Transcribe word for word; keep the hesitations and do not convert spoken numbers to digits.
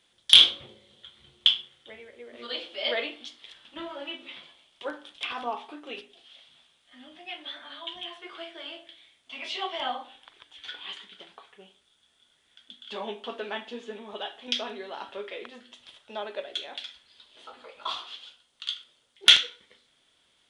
Ready, ready, ready. Will they fit? Ready? No, let me work tab off quickly. I don't think it, I don't think it has to be quickly. Take a chill pill. It has to be done quickly. Don't put the Mentos in while that thing's on your lap, okay? Just not a good idea. It's not going off.